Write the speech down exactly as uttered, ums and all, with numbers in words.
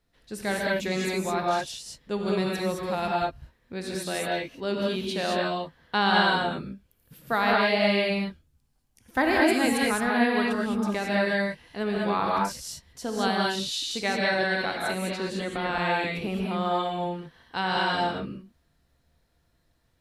Just got a few drinks. We watched the Women's World Cup. It was just like low-key chill. Um, Friday, Friday was nice. Connor and I worked home together, and then we walked to lunch together, and got sandwiches nearby, came home. Um,